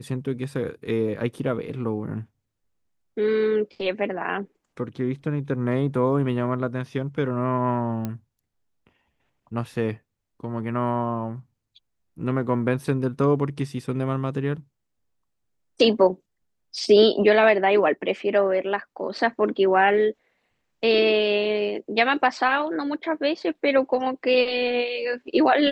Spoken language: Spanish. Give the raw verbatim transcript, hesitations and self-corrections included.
Siento que ese, eh, hay que ir a verlo, weón. Mm, sí, es verdad. Porque he visto en internet y todo y me llaman la atención, pero no, no sé, como que no, no me convencen del todo porque si son de mal material. Tipo, sí, yo la verdad igual prefiero ver las cosas porque igual eh, ya me ha pasado, no muchas veces, pero como que igual